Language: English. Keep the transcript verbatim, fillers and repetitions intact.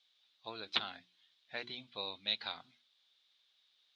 all the time, heading for Mecca.